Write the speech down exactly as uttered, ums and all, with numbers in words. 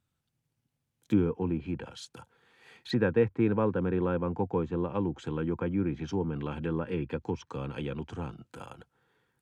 Työ oli hidasta. Sitä tehtiin valtamerilaivan kokoisella aluksella, joka jyrisi Suomenlahdella eikä koskaan ajanut rantaan.